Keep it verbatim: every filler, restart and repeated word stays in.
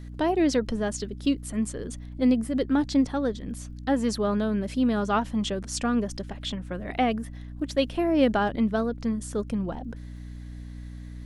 Spiders are possessed of acute senses and exhibit much intelligence. As is well known, the females often show the strongest affection for their eggs, which they carry about enveloped in a silken web.